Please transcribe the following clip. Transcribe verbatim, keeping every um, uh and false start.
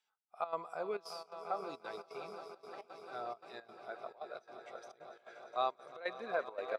Um, I was probably nineteen, uh, and I thought, wow, that's interesting. Um, but I did have like a